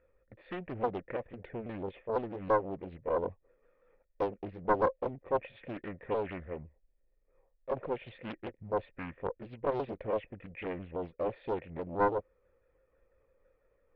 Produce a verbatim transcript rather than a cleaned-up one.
It seemed to her that Captain Tony was falling in love with Isabella, and Isabella unconsciously encouraging him. Unconsciously it must be, for Isabella's attachment to James was as certain than rather